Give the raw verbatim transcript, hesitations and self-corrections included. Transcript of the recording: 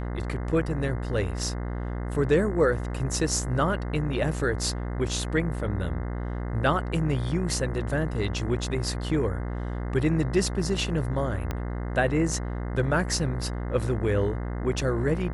it could put in their place. For their worth consists not in the efforts which spring from them, not in the use and advantage which they secure, but in the disposition of mind, that is, the maxims of the will which are ready